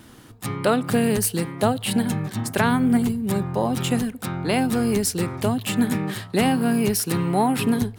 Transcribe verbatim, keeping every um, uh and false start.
Только если точно, странный мой почерк. Лево, если точно, лево, если можно.